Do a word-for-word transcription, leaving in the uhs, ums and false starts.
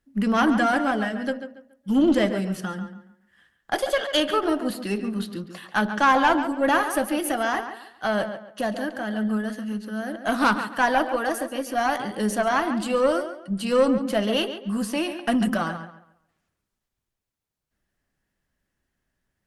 दिमागदार वाला है, मतलब घूम जाएगा इंसान। अच्छा चलो एक और मैं पूछती हूँ, एक मैं पूछती हूँ। अ, काला घोड़ा सफेद सवार, अ, क्या था? काला घोड़ा सफेद सवार, अ, हाँ, काला घोड़ा सफेद सवार, अ, सवार जो जो चले घुसे अंधकार।